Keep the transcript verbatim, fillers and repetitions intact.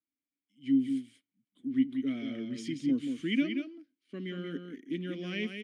you've re- uh, received more freedom from your in your life,